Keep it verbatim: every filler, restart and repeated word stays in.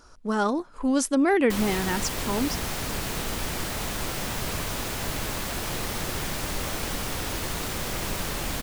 Well, who was the murdered man? Asked Holmes.